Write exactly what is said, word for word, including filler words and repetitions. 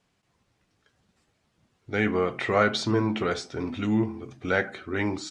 They were tribesmen dressed in blue with black rings.